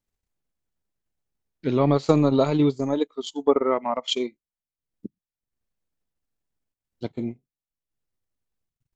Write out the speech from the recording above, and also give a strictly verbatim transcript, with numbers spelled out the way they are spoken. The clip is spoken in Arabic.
اللي هو مثلا الاهلي والزمالك في سوبر ما اعرفش ايه. لكن